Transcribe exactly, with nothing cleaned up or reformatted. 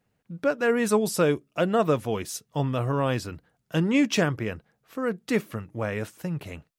But there is also another voice on the horizon, a new champion for a different way of thinking.